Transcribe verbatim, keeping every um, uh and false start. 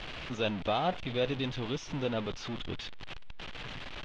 Sein Bart gewährte den Touristen dann aber Zutritt.